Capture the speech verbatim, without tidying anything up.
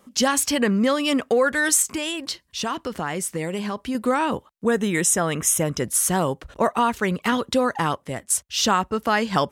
Just hit a million orders stage? Shopify's there to help you grow. Whether you're selling scented soap or offering outdoor outfits, Shopify helps